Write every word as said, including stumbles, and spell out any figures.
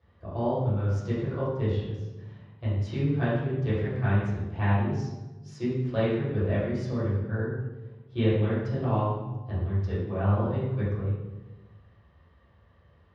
all the most difficult dishes, and two hundred different kinds of patties, soup flavored with every sort of herb. He had learnt it all, and learnt it well and quickly.